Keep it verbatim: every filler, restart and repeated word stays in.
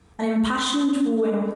an impassioned wooing